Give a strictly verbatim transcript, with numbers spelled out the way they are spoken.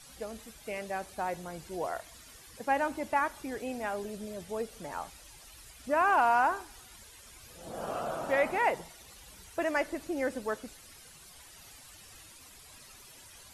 don't just stand outside my door. If I don't get back to your email, leave me a voicemail. Duh. Duh. Very good. But in my fifteen years of work